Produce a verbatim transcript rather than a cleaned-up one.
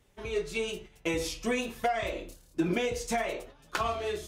Me a G and Street Fame, the mixtape coming.